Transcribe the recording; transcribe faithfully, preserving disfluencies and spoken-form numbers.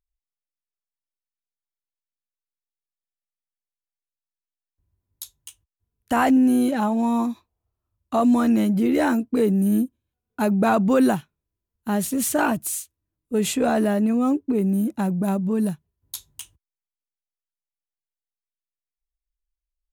Ta ni àwọn ọmọ Nàìjíríà ń pè ní Agbábọ́là? Asisat Oshoala ni wọ́n ń pè ní Agbábọ́là.